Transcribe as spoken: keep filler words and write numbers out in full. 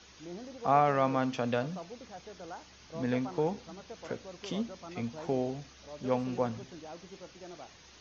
R. Ramachandran, Milenko, Preki, and Ko Yong-wan.